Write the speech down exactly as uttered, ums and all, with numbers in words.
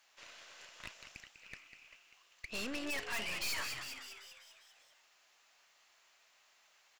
имени Олеся.